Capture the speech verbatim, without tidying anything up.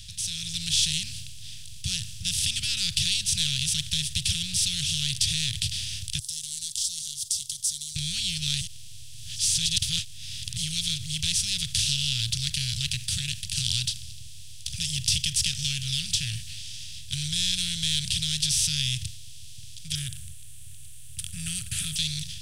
It's out of the machine. But the thing about arcades now is like they've become so high tech that they don't actually have tickets anymore. You like so you have a you basically have a card, like a like a credit card that your tickets get loaded onto. And man oh man, can I just say that not having